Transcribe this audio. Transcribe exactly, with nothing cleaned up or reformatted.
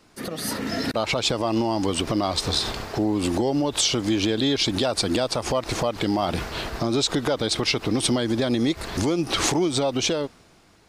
Așa ceva nu am văzut până astăzi, cu zgomot și vijelie și gheață, gheața foarte, foarte mare. Am zis că gata, e sfârșitul, nu se mai vedea nimic, vânt, frunză aducea.